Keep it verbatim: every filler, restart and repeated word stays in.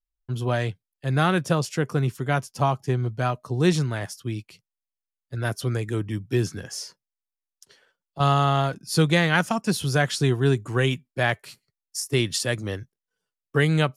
way. And Nana tells Strickland he forgot to talk to him about Collision last week. And that's when they go do business. Uh, so, gang, I thought this was actually a really great backstage segment, bringing up